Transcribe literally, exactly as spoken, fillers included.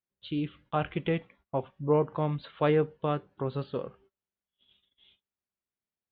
chief architect of Broadcom's FirePath processor.